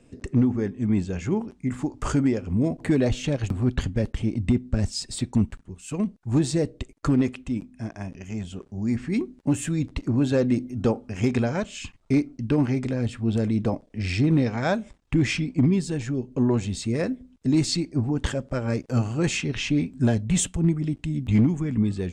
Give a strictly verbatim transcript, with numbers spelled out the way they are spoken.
Nouvelle mise à jour, il faut premièrement que la charge de votre batterie dépasse cinquante pour cent. Vous êtes connecté à un réseau Wi-Fi. Ensuite, vous allez dans Réglages et dans Réglages, vous allez dans Général, touchez Mise à jour logiciel. Laissez votre appareil rechercher la disponibilité d'une nouvelle mise à jour.